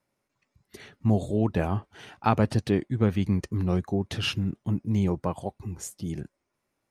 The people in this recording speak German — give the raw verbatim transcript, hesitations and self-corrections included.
Moroder arbeitete überwiegend im neugotischen und neobarocken Stil.